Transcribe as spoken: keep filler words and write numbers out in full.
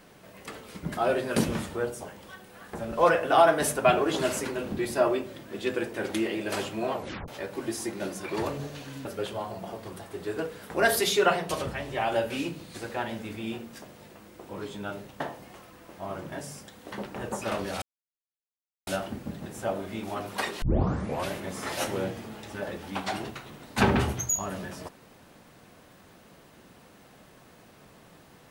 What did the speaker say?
هاي اوريجينال شنو سكوير صح. الار ام اس تبع الاوريجينال سيجنال بده يساوي الجذر التربيعي لمجموع كل السيجنالز هدول، بس بجمعهم بحطهم تحت الجذر، ونفس الشيء راح ينطبق عندي على في، اذا كان عندي في اوريجينال ار ام اس تساوي على تساوي في واحد ار ام اس سكوير زائد في اثنين ار ام اس.